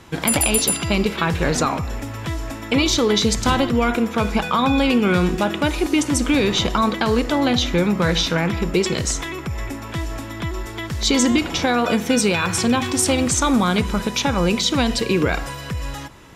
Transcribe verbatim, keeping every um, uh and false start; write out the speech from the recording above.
at the age of twenty-five years old. Initially, she started working from her own living room, but when her business grew, she owned a little lash room where she ran her business. She is a big travel enthusiast, and after saving some money for her traveling, she went to Europe.